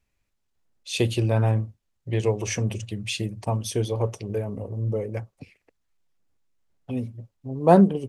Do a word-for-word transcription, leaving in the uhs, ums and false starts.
şekillenen bir oluşumdur gibi bir şeydi. Tam sözü hatırlayamıyorum böyle. Hani ben